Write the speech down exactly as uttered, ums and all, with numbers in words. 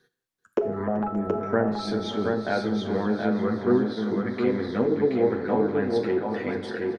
Among Francis Adams Warren and Winters, who became a notable watercolor landscape painter.